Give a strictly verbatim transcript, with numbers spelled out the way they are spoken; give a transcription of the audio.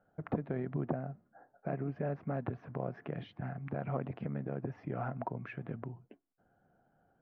ابتدایی بودم و روزی از مدرسه بازگشتم در حالی که مداد سیاهم گم شده بود.